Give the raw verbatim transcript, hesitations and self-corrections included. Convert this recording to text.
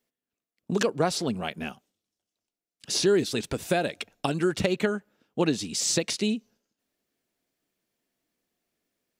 Look at wrestling right now. Seriously, it's pathetic. Undertaker, what is he, sixty?